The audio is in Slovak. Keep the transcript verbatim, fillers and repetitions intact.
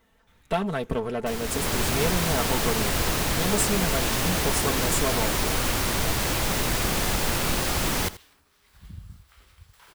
Tam najprv hľadajme cestu zmierenia a pokory. Nemusíme mať vždy posledné slovo.